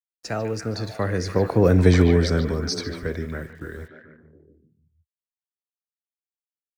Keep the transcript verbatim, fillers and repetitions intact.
Tal was noted for his vocal and visual resemblance to Freddie Mercury.